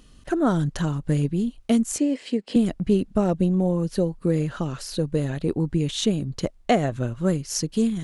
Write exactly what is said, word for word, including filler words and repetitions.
Come on, Tar Baby, and see if you can't beat Bobby Moore's old gray horse so bad it will be a shame to ever race again.